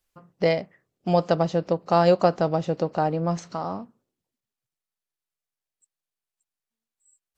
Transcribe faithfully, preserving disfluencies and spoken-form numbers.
って思った場所とか、良かった場所とかありますか？